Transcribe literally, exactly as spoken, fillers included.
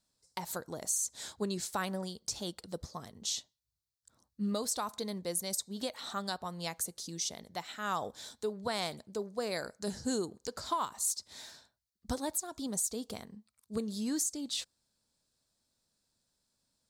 effortless when you finally take the plunge. Most often in business, we get hung up on the execution, the how, the when, the where, the who, the cost. But let's not be mistaken. When you stay true